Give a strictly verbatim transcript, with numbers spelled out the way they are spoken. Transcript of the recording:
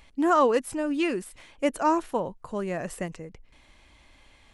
No, it's no use. It's awful, Kolya assented.